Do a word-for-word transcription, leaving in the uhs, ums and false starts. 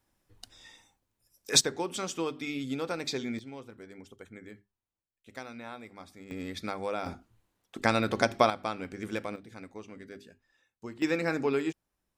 Στεκόντουσαν στο ότι γινόταν εξελληνισμός, ρε παιδί μου, στο παιχνίδι και κάνανε άνοιγμα στη, στην αγορά. Κάνανε το κάτι παραπάνω επειδή βλέπανε ότι είχαν κόσμο και τέτοια. Που εκεί δεν είχαν υπολογίσει